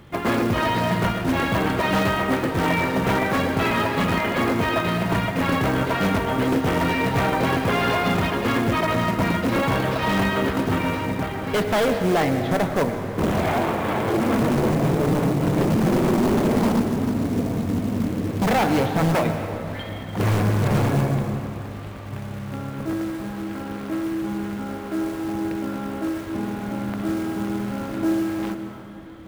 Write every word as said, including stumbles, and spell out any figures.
Esta es la emisora joven. Radio Samboy.